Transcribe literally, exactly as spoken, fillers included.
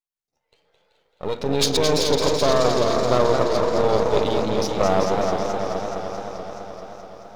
Ale to nieszczęście kota dało na głowę i inne sprawy.